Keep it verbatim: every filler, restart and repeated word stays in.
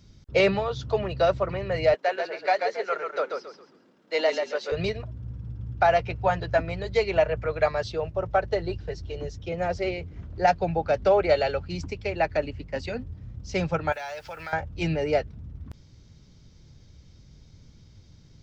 Hemos comunicado de forma inmediata a los alcaldes y a los rectores de la situación misma, para que cuando también nos llegue la reprogramación por parte del ICFES, quien es quien hace la convocatoria, la logística y la calificación, se informará de forma inmediata.